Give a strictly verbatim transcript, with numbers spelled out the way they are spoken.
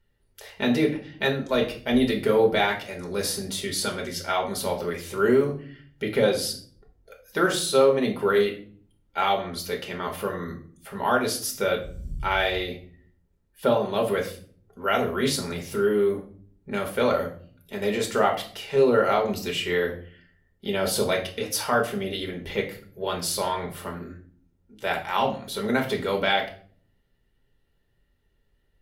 And dude, and like, I need to go back and listen to some of these albums all the way through, because there are so many great albums that came out from, from artists that I fell in love with rather recently through No Filler. And they just dropped killer albums this year, you know, so like, it's hard for me to even pick one song from that album. So I'm going to have to go back